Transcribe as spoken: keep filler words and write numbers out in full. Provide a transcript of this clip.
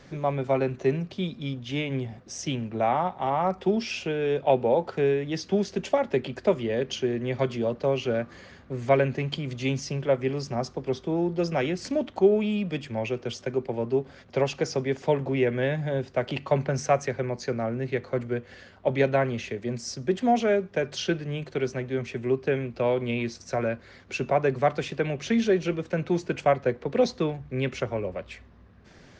mamy walentynki i dzień singla, a tuż obok jest tłusty czwartek i kto wie, czy nie chodzi o to, że w walentynki i w dzień singla wielu z nas po prostu doznaje smutku i być może też z tego powodu troszkę sobie folgujemy w takich kompensacjach emocjonalnych, jak choćby obiadanie się. Więc być może te trzy dni, które znajdują się w lutym, to nie jest wcale przypadek. Warto się temu przyjrzeć, żeby w ten tłusty czwartek po prostu nie przeholować.